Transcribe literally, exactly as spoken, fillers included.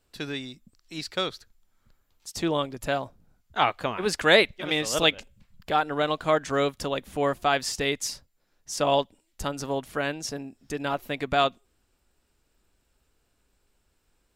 to the East Coast? It's too long to tell. Oh, come on. It was great. Give I mean, it's like bit. got in a rental car, drove to like four or five states, saw tons of old friends, and did not think about